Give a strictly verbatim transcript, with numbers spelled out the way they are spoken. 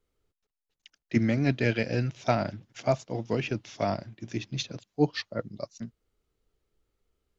Die Menge der reellen Zahlen umfasst auch solche Zahlen, die sich nicht als Bruch schreiben lassen.